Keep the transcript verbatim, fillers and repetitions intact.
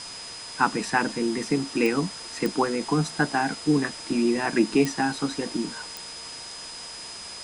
A pesar del desempleo, se puede constatar una activa riqueza asociativa.